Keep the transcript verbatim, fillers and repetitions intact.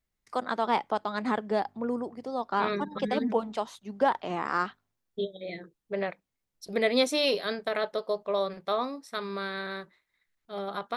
diskon atau kayak potongan harga melulu gitu loh Kak. Hmm. Kan kita boncos juga ya. Iya, iya, benar. Sebenarnya sih antara toko kelontong sama uh, apa